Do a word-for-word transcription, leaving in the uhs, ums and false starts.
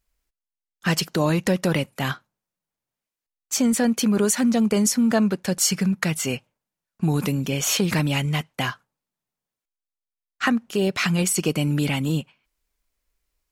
아직도 얼떨떨했다. 친선팀으로 선정된 순간부터 지금까지 모든 게 실감이 안 났다. 함께 방을 쓰게 된 미란이